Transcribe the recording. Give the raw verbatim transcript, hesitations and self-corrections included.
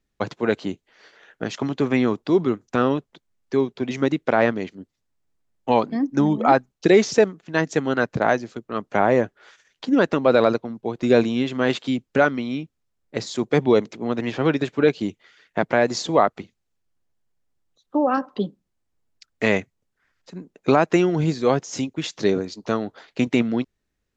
forte por aqui. Mas como tu vem em outubro, então teu turismo é de praia mesmo. Ó, no, Uhum. há três sem- finais de semana atrás eu fui para uma praia que não é tão badalada como Porto de Galinhas, mas que pra mim é super boa, é tipo uma das minhas favoritas por aqui. É a praia de Suape. Suape. É. Lá tem um resort cinco estrelas, então quem tem muito